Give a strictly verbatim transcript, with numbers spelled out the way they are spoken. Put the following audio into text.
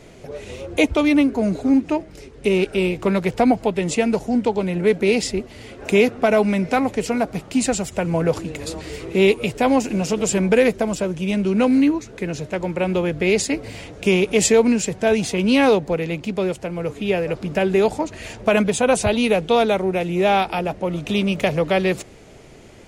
Esto viene en conjunto eh, eh, con lo que estamos potenciando junto con el B P S, que es para aumentar lo que son las pesquisas oftalmológicas. Eh, estamos, nosotros en breve estamos adquiriendo un ómnibus que nos está comprando B P S, que ese ómnibus está diseñado por el equipo de oftalmología del Hospital de Ojos para empezar a salir a toda la ruralidad, a las policlínicas locales